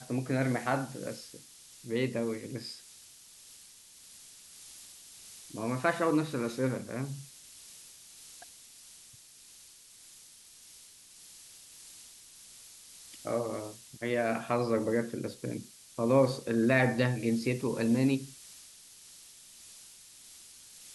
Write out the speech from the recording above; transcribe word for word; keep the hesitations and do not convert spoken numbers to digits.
كنت ممكن ارمي حد بس بعيد اوي لسه. ما هو ما ينفعش اخد نفس الاسئله، فاهم؟ اه آه. هي حظك بجد في الاسباني. خلاص، اللاعب ده جنسيته الماني.